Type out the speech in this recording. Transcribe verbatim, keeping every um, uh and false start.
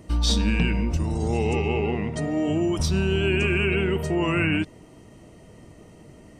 心中不禁悔。